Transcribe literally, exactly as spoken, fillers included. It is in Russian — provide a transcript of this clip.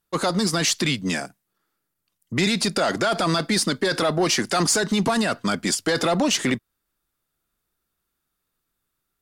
выходных, значит, три дня. Берите так, да, там написано пять рабочих. Там, кстати, непонятно написано, пять рабочих или